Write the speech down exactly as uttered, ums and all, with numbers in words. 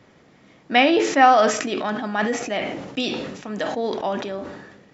Mary fell asleep on her mother's lap beat from the whole ordeal